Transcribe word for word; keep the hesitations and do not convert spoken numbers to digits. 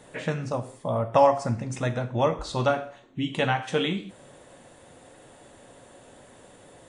expressions of uh, torques and things like that work, so that we can actually